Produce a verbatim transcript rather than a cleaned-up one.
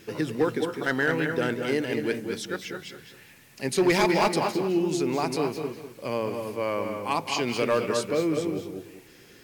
His work is primarily done in and with the Scriptures. And so we have lots of tools and lots of, of um, options at our disposal.